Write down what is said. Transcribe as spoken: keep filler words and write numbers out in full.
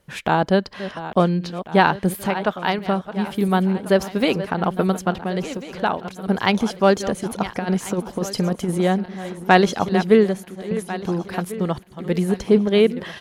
startet. Und ja, das zeigt doch einfach, wie viel man selbst bewegen kann, auch wenn man es manchmal nicht so glaubt. Und eigentlich wollte ich das jetzt auch gar nicht so groß thematisieren, weil ich auch nicht will, dass du denkst, du kannst nur noch über diese Themen reden.